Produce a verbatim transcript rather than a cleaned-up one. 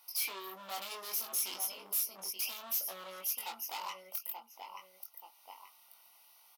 to many losing seasons, and the team's owners cut back, cut back, cut back.